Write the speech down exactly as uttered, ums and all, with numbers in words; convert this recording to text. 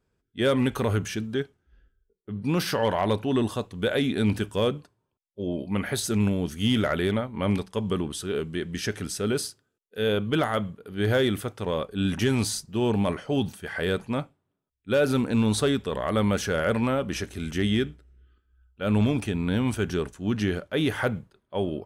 يا بنكره بشدة، بنشعر على طول الخط بأي انتقاد ومنحس انه ثقيل علينا، ما بنتقبله بشكل سلس. بلعب بهاي الفترة الجنس دور ملحوظ في حياتنا، لازم انه نسيطر على مشاعرنا بشكل جيد، لانه ممكن ننفجر في وجه اي حد او